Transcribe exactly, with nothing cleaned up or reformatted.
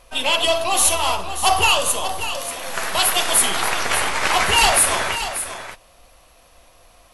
Radio Clochard, applauso, applauso, basta così, applauso.